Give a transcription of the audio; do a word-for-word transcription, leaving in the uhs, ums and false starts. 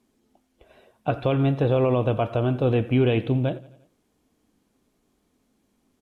Actualmente sólo los departamentos de Piura y Tumbes